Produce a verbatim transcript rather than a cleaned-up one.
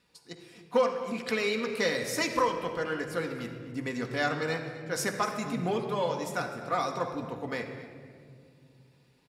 con il claim che sei pronto per le elezioni di, di medio termine, cioè si è partiti molto distanti, tra l'altro appunto come